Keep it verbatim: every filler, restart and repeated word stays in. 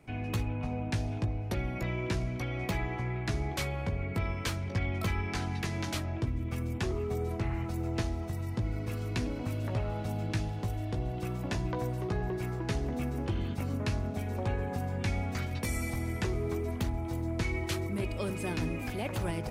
Mit unseren Flatrate